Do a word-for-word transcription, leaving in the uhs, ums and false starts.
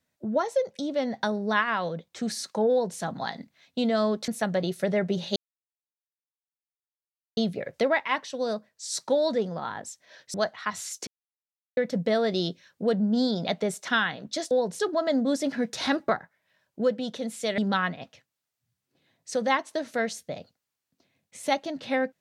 wasn't even allowed to scold someone, you know, to somebody for their behavior. There were actual scolding laws. What hostility, irritability would mean at this time. Just a woman losing her temper would be considered demonic. So that's the first thing. Second character